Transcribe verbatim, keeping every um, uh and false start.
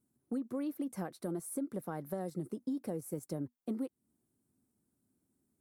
We briefly touched on a simplified version of the ecosystem in which